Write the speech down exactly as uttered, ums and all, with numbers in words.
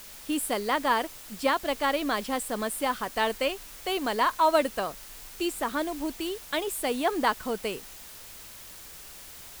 ही सल्लागार ज्या प्रकारे माझ्या समस्या हाताळते ते मला आवडतं. ती सहानुभूती आणि संयम दाखवते.